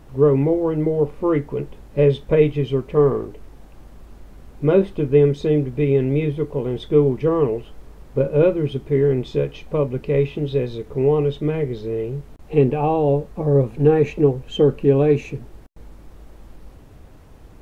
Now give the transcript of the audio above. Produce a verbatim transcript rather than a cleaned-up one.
grow more and more frequent as pages are turned. Most of them seem to be in musical and school journals, but others appear in such publications as the Kiwanis Magazine, and all are of national circulation.